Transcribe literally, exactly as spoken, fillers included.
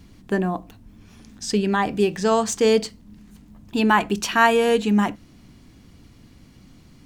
than up. So you might be exhausted, you might be tired, you might